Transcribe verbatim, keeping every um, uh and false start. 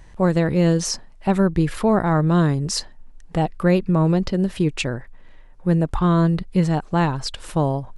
For there is, ever before our minds, that great moment in the future, when the pond is at last full.